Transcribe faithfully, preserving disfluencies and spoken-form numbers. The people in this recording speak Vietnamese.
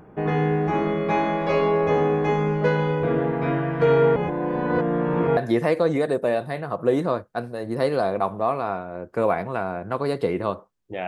Anh chỉ thấy có u ét đê tê, anh thấy nó hợp lý thôi. Anh chỉ thấy là đồng đó là cơ bản là nó có giá trị thôi.